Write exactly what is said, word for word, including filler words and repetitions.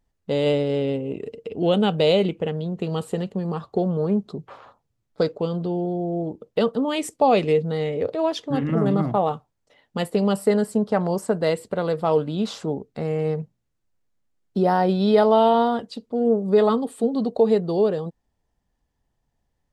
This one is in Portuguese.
É, o Annabelle, para mim, tem uma cena que me marcou muito. Foi quando. Eu, não é spoiler, né? Eu, eu acho que não é Não, problema não. falar. Mas tem uma cena assim que a moça desce para levar o lixo. é, E aí ela, tipo, vê lá no fundo do corredor, é